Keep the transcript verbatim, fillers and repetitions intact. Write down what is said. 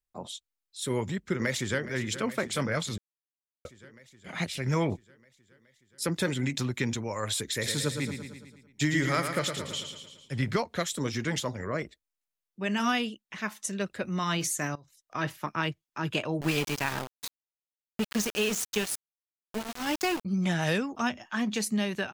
else. So if you put a message out there, you still think somebody else is actually no. Sometimes we need to look into what our successes have been. Do you have customers? If you've got customers, you're doing something right. When I have to look at myself, I, I, I get all weirded out because it is just, well, I don't know. I, I just know that